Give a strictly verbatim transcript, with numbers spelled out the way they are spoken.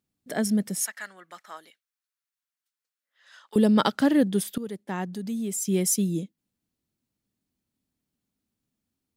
أزمة السكن والبطالة. ولما أقر الدستور التعددية السياسية